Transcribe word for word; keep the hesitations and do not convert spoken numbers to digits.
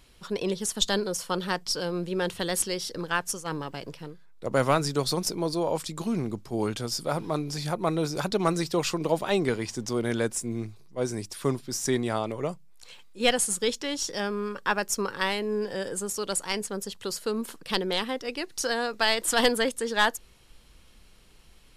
ein ähnliches Verständnis von hat, wie man verlässlich im Rat zusammenarbeiten kann. Dabei waren Sie doch sonst immer so auf die Grünen gepolt. Das hat man sich, hat man, hatte man sich doch schon drauf eingerichtet, so in den letzten, weiß ich nicht, fünf bis zehn Jahren, oder? Ja, das ist richtig. Ähm, aber zum einen äh, ist es so, dass einundzwanzig plus fünf keine Mehrheit ergibt äh, bei zweiundsechzig Rats.